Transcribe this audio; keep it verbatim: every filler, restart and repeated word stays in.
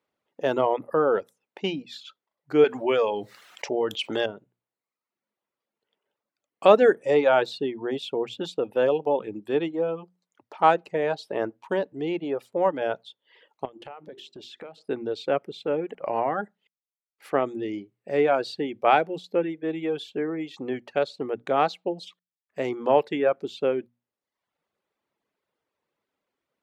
and on earth peace, goodwill towards men. Other A I C resources available in video, podcast, and print media formats on topics discussed in this episode are from the A I C Bible Study video series, New Testament Gospels, a multi-episode